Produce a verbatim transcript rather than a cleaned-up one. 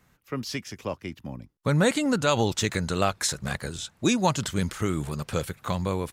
from six o'clock each morning. When making the double chicken deluxe at Macca's, we wanted to improve on the perfect combo of